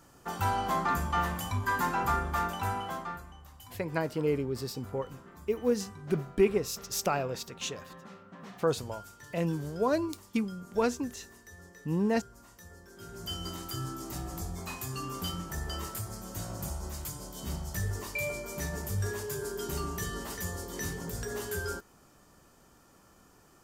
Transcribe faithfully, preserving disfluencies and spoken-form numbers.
I think nineteen eighty was this important. It was the biggest stylistic shift, first of all, and one he wasn't necessarily.